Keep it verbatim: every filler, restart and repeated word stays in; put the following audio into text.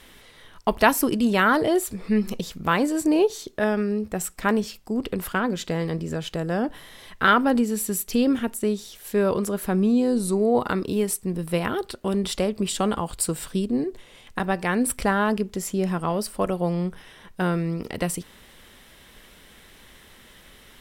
Ob das so ideal ist, ich weiß es nicht. Das kann ich gut in Frage stellen an dieser Stelle. Aber dieses System hat sich für unsere Familie so am ehesten bewährt und stellt mich schon auch zufrieden. Aber ganz klar gibt es hier Herausforderungen, dass ich